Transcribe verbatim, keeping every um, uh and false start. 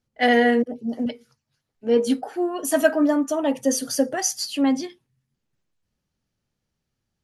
Euh, mais, mais du coup, ça fait combien de temps là que t'es sur ce poste, tu m'as dit?